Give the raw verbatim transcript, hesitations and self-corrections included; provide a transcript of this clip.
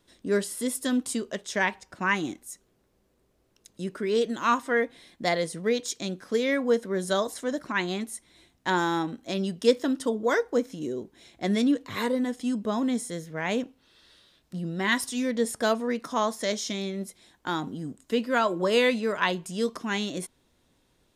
your system to attract clients. You create an offer that is rich and clear with results for the clients, um, and you get them to work with you. And then you add in a few bonuses, right? You master your discovery call sessions. Um, you figure out where your ideal client is.